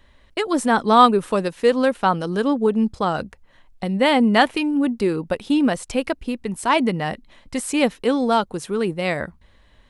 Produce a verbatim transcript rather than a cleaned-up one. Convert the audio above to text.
It was not long before the fiddler found the little wooden plug, and then nothing would do but he must take a peep inside the nut to see if ill luck was really there.